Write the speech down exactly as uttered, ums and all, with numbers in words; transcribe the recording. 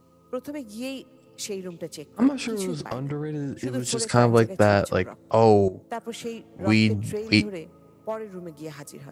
প্রথমে গিয়েই সেই রুমটা check I'm not sure it was underrated. It was just kind of like that, like, oh, we we পরের রুমে গিয়ে হাজির হয়।